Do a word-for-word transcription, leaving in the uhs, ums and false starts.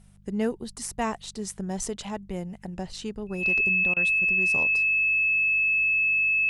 The note was dispatched as the message had been, and Bathsheba waited indoors for the result.